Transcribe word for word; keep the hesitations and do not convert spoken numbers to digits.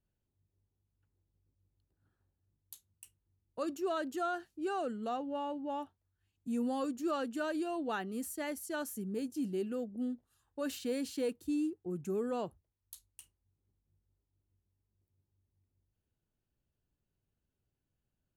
Ojú ọjọ́ yóò lọ́wọ́ọ́wọ́. Ìwọ̀n ojú ọjọ́ yóò wà ní Sẹ́líọ́sì méjìlélógún. Ó ṣeéṣe kí òjò rọ̀.